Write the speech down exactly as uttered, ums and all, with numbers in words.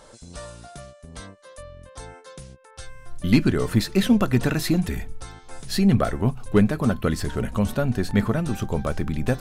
LibreOffice es un paquete reciente. Sin embargo, cuenta con actualizaciones constantes, mejorando su compatibilidad